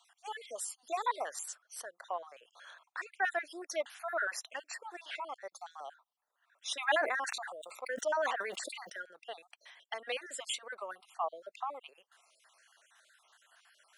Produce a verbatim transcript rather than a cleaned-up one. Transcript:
Yes, yes, said Polly. I'd rather you did first. I truly had, Adela. She ran after her, for Adela had retreated down the bank, and made as if she were going to follow the party.